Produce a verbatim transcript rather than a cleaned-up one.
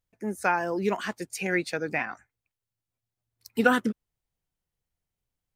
reconcile. You don't have to tear each other down. You don't have to